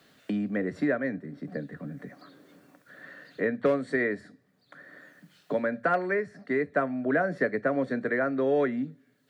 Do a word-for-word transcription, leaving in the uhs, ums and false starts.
y merecidamente insistentes con el tema. Entonces, comentarles que esta ambulancia que estamos entregando hoy